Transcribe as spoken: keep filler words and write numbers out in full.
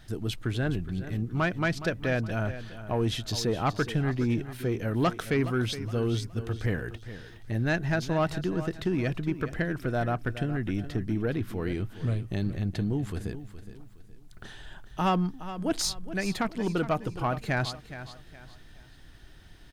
that was presented. And, and my, my stepdad uh, always used to say, opportunity fa- or luck favors those the prepared. And that has a lot to do with it, too. You have to be prepared for that opportunity to be ready for you right. and, and to move with it. Um, what's now? You talked a little bit about the podcast.